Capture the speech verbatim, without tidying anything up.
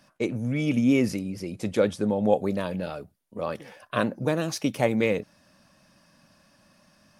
it really is easy to judge them on what we now know, right? Yeah. And when ASCII came in,